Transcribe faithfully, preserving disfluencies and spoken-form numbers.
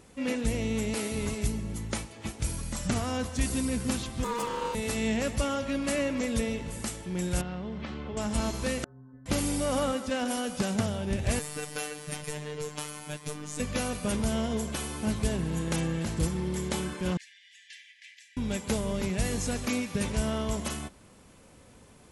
मिले हाँ जितनी खुशबू बाग में मिले मिलाओ वहाँ पे तुम हो जहाँ जहाँ ऐसे मैं तुमसे का बनाऊं अगर तुम कहो मैं कोई ऐसा की दिखाऊं